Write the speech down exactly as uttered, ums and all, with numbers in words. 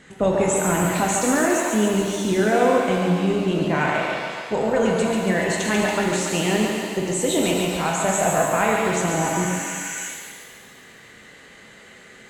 focus on customers being the hero and you being guide. What we're really doing here is trying to understand the decision-making process of our buyer persona.